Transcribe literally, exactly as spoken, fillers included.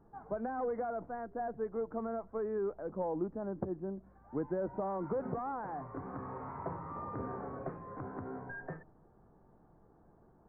But now we got a fantastic group coming up for you called Lieutenant Pigeon with their song Goodbye.